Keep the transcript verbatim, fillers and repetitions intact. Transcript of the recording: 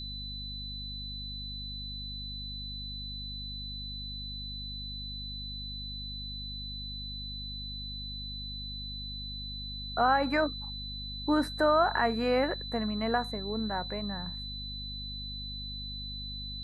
Ay, yo justo ayer terminé la segunda apenas.